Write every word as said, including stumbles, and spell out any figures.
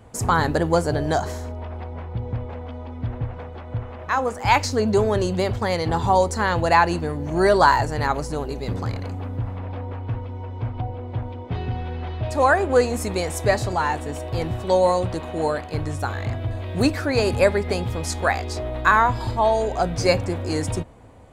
was fine, but it wasn't enough. I was actually doing event planning the whole time without even realizing I was doing event planning. Tori Williams Events specializes in floral decor and design. We create everything from scratch. Our whole objective is to